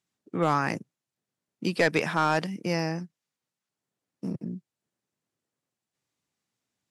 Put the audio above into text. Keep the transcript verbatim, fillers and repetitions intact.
Right. You go a bit hard, yeah. Mm.